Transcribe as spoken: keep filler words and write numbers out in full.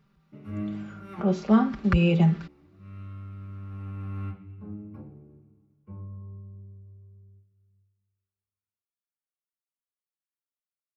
Руслан Верин.